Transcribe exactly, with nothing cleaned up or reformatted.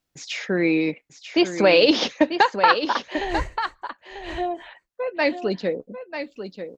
It's true. It's true. This week. This week. But mostly true. But mostly true.